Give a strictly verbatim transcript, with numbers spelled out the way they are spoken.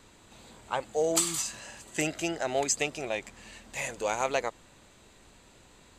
I'm always thinking, I'm always thinking like, damn, do I have like a